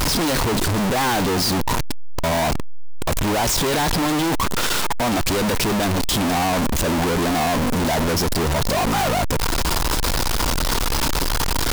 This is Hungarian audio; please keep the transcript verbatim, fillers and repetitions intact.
azt mondják, hogy, hogy beáldozzuk a, a privát szférát mondjuk, annak érdekében, hogy Kína felugorjon a világvezető hatalmává.